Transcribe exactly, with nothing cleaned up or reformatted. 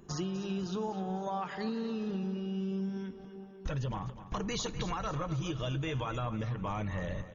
अज़ीज़ुर रहीम। तर्जुमा, और बेशक तुम्हारा रब ही गलबे वाला मेहरबान है।